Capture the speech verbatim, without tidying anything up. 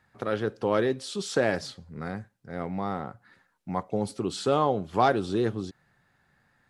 trajetória de sucesso, né? É uma, uma construção, vários erros